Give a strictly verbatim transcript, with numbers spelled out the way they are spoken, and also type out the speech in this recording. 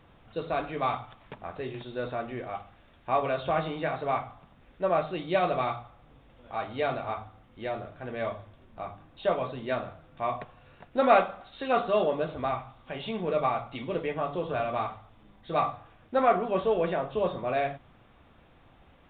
这三句吧，啊，这就是这三句啊。好，我来刷新一下是吧？那么是一样的吧？啊，一样的啊，一样的，看到没有？啊，效果是一样的。好，那么这个时候我们什么很辛苦的把顶部的边框做出来了吧？是吧？那么如果说我想做什么呢？